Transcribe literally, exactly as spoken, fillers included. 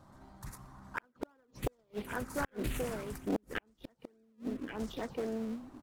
I've got him today. I've got him today. I'm checking. I'm checking